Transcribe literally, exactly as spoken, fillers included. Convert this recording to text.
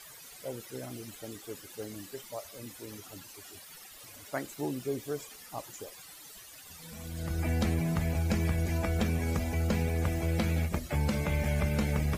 over three hundred twenty quid between them just by entering the competition. Thanks for all you do for us. Up the shop.